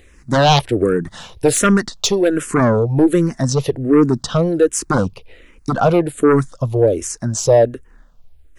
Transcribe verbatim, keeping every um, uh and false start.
Thereafterward, the summit to and fro, moving as if it were the tongue that spake, it uttered forth a voice, and said,